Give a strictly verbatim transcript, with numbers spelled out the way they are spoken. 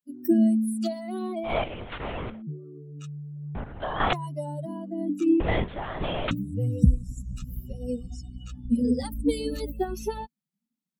could stay. I got other demons on it. Face, face. You left me with the hurt.